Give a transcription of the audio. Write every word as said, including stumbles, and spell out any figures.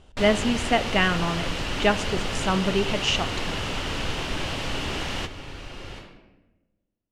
Leslie sat down on it just as if somebody had shot her.